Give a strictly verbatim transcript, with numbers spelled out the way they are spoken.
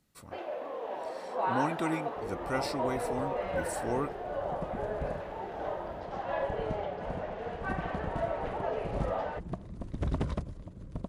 Monitoring the pressure waveform before